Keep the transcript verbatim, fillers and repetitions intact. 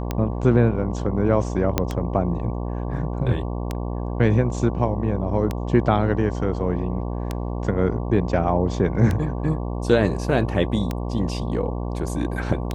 这边的人存的要死要活，存半年。对，每天吃泡面，然后去搭那个列车的时候，已经整个脸颊凹陷了。虽然虽然台币近期有就是很